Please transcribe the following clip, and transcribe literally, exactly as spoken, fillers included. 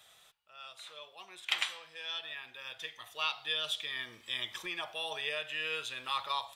Uh, so I'm just going to go ahead and uh, take my flap disc and, and clean up all the edges and knock off